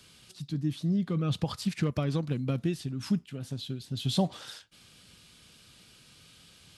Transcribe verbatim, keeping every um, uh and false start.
qui te définit comme un sportif. Tu vois, par exemple, Mbappé, c'est le foot, tu vois, ça se, ça se sent.